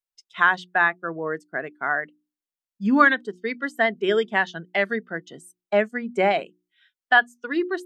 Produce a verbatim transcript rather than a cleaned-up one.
cashback rewards credit card. You earn up to three percent daily cash on every purchase, every day. That's three percent